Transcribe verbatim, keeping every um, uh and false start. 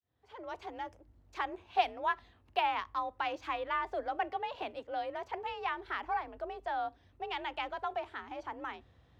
ฉันว่าฉันน่ะฉันเห็นว่าแกเอาไปใช้ล่าสุดแล้วมันก็ไม่เห็นอีกเลยแล้วฉันพยายามหาเท่าไหร่มันก็ไม่เจอไม่งั้นน่ะแกก็ต้องไปหาให้ฉันใหม่